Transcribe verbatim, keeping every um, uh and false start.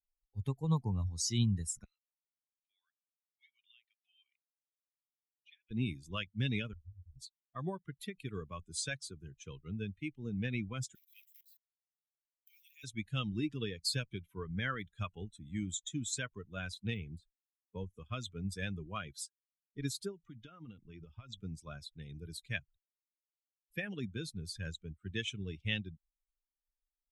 男の子が欲しいんですが。Japanese, like many other countries, are more particular about the sex of their children than people in many Western countries. It has become legally accepted for a married couple to use two separate last names, both the husband's and the wife's. It is still predominantly the husband's last name that is kept. Family business has been traditionally handed